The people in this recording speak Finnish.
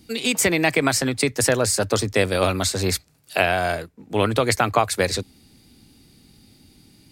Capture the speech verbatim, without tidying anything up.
itseni näkemässä nyt sitten sellaisessa tosi T V-ohjelmassa siis, ää, mulla on nyt oikeastaan kaksi versiota.